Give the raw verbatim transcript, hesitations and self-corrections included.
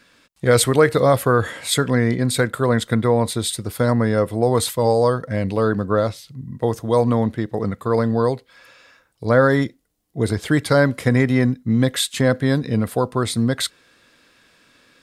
Yes, we'd like to offer certainly Inside Curling's condolences to the family of Lois Fowler and Larry McGrath, both well-known people in the curling world. Larry was a three-time Canadian mixed champion in a four-person mix.